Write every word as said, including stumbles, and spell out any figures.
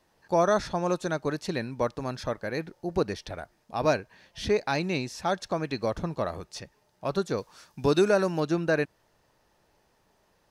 কড়া সমালোচনা করেছিলেন বর্তমান সরকারের উপদেষ্টারা। আবার সে আইনেই সার্চ কমিটি গঠন করা হচ্ছে, অথচ বদিউল আলম মজুমদারের